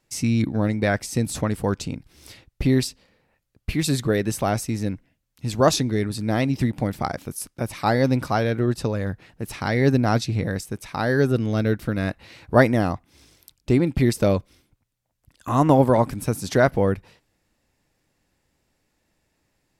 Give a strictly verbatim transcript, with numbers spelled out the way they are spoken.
C running back since twenty fourteen. Pierce Pierce's grade this last season, his rushing grade was ninety-three point five. That's that's higher than Clyde Edwards-Helaire. That's higher than Najee Harris. That's higher than Leonard Fournette. Right now, Dameon Pierce, though, on the overall consensus draft board,